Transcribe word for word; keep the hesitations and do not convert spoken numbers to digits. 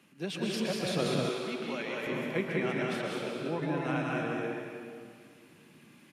This week's episode is a replay from Patreon episode that Morgan and I did